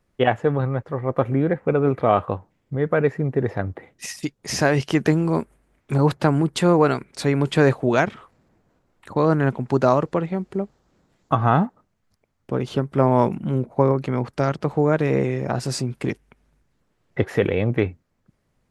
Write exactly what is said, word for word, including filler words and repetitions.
¿Qué hacemos en nuestros ratos libres fuera del trabajo? Me parece interesante. Sí, ¿sabes qué tengo? Me gusta mucho, bueno, soy mucho de jugar. Juego en el computador, por ejemplo. Ajá. Por ejemplo, un juego que me gusta harto jugar es Assassin's Creed. Excelente.